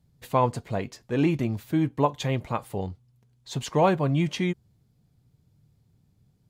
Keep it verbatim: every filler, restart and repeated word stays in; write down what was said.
Farm to Plate, the leading food blockchain platform. Subscribe on YouTube.